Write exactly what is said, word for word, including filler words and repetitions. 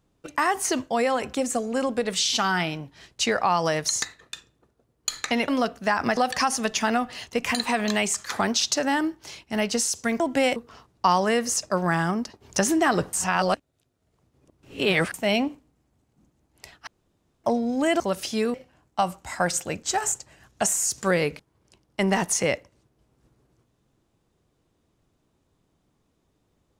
Add some oil, it gives a little bit of shine to your olives. And it doesn't look that much. I love Castelvetrano. They kind of have a nice crunch to them. And I just sprinkle a bit of olives around. Doesn't that look salad? Everything. A little, a few of parsley, just a sprig, and that's it.